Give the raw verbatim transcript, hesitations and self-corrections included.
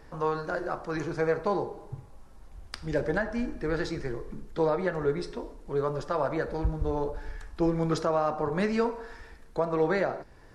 Cuando ha podido suceder todo. Mira, el penalti, te voy a ser sincero, todavía no lo he visto, porque cuando estaba había todo el mundo, todo el mundo estaba por medio. Cuando lo vea,